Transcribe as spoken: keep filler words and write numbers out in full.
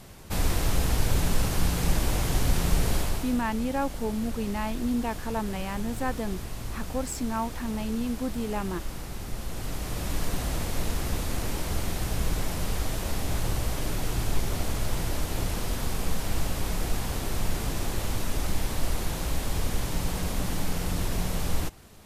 बिमानि रावखौ मुगैनाय निन्दा खालामनायानो जादों हाखर सिङाव थांनायनि गुदि लामा।